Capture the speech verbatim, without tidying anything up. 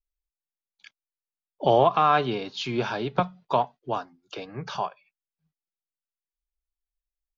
我阿爺住喺北角雲景台